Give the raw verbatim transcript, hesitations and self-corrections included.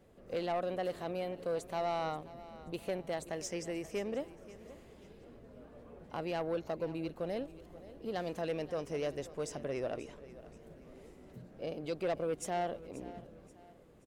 La orden de alejamiento estaba vigente hasta el seis de diciembre, había vuelto a convivir con él y lamentablemente once días después ha perdido la vida. Eh, yo quiero aprovechar